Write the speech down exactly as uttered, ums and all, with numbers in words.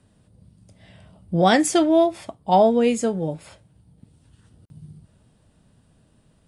Once a wolf, always a wolf.